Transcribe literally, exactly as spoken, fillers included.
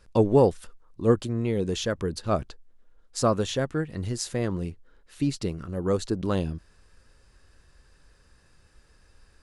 A wolf, lurking near the shepherd's hut, saw the shepherd and his family feasting on a roasted lamb.